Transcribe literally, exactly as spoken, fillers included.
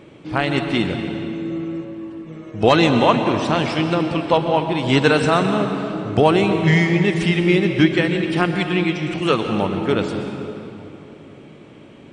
Paynetdinglar. Boling bor-ku, sen shundan pul topib olib kelib yedirasanmi? Boling uyingni, firmangni, do'koningni kompyuteringga yutqizadi qilmoqni ko'rasan.